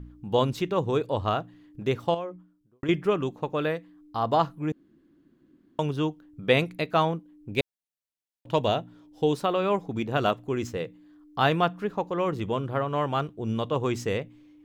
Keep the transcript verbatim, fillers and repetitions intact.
বঞ্চিত হৈ অহা দেশৰ দৰিদ্ৰ লোকসকলে আৱাসগৃহ, সংযোগ, বেংক একাউণ্ট, গেছ অথবা শৌচালয়ৰ সুবিধা লাভ কৰিছে। আই মাতৃসকলৰ জীৱন ধাৰণৰ মান উন্নত হৈছে।